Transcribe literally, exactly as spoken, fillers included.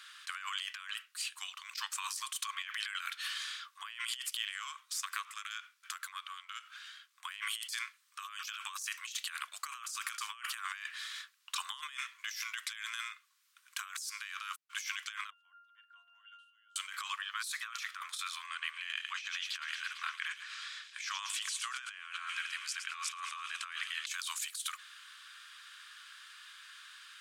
Ve o liderlik koltuğunu çok fazla tutamayabilirler. Miami Heat geliyor. Sakatları takıma döndü. Miami Heat'in daha önce de bahsetmiştik yani o kadar sakatı varken ve tamamen düşündüklerinin tersinde ya da düşündüklerinden farklı bir kadroyla su yüzünde kalabilmesi gerçekten bu sezonun önemli başarı hikayelerinden biri. Şu an fikstürde değerlendirdiğimizde birazdan daha detaylı geleceğiz o fikstür.